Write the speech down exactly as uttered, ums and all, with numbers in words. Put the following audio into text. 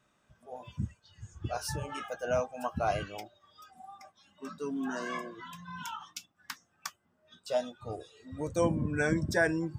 ko. Kaso hindi pa talaga kumakain, no? Gutom na yung tiyan ko. Gutom ng tiyan